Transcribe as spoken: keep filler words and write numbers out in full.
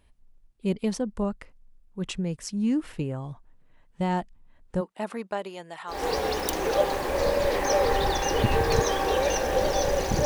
It is a book which makes you feel that though everybody in the house